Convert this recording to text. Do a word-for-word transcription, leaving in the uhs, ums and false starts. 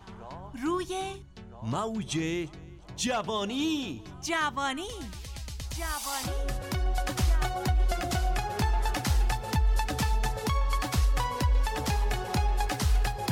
روی موج جوانی جوانی جوانی